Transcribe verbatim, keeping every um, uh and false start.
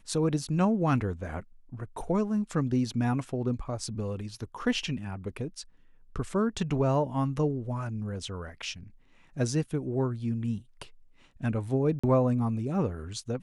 So it is no wonder that, recoiling from these manifold impossibilities, the Christian advocates prefer to dwell on the one resurrection, as if it were unique, and avoid dwelling on the others that